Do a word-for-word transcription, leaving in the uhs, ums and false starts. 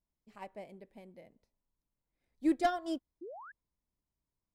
hyper independent. You don't need